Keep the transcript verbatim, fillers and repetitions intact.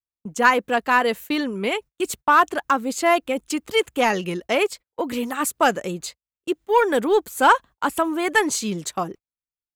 जाहि प्रकारेँ फिल्ममे किछु पात्र आ विषयकेँ चित्रित कयल गेल अछि ओ घृणास्पद अछि। ई पूर्ण रूपसँ असंवेदनशील छल।